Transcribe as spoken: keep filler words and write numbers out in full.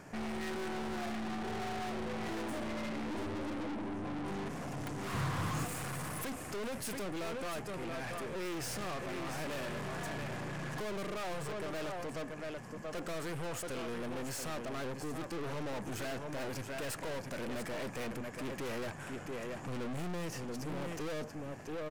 Vittu, nyt sit on kyllä kaikki nähty. Ei saatana helvetti. Kun on rauhassa kävellä tuota takaisin hostellille, niin saatana joku vittu homo pysäyttää yhtäkkiä skootterin näkö eteen tukkii tie ja... Mulle mihin ei sinne, mä otti joo.